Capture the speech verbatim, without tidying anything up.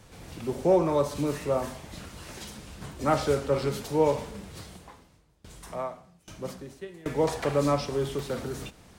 духовного смысла, наше торжество о воскресении Господа нашего Иисуса Христа.